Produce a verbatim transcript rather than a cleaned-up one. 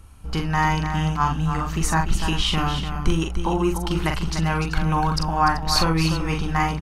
denying um in your visa application, they always give like a generic note or sorry, you were denied